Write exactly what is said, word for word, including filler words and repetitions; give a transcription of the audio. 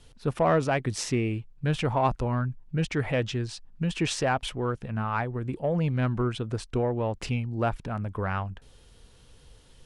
So far as I could see, Mister Hawthorne, Mister Hedges, Mister Sapsworth, and I were the only members of the Storwell team left on the ground.